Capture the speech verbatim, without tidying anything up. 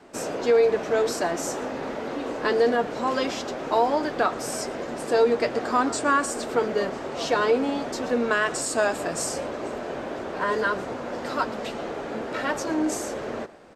during the process. And then I polished all the dots, so you get the contrast from the shiny to the matte surface. And I've cut patterns